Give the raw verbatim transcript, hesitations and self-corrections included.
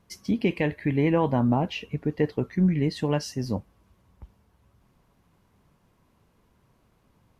Le stick est calculé lors d'un match et peut être cumulé sur la saison.